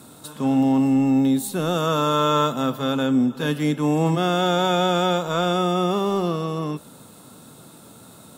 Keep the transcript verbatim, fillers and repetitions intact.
النساء فلم تجدوا ماء